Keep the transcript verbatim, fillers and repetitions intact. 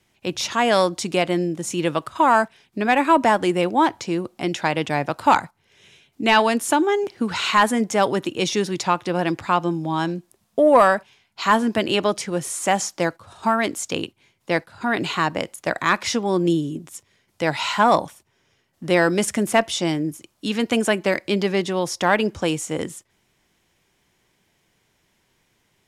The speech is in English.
a child to get in the seat of a car, no matter how badly they want to, and try to drive a car. Now, when someone who hasn't dealt with the issues we talked about in problem one, or hasn't been able to assess their current state, their current habits, their actual needs, their health, their misconceptions, even things like their individual starting places,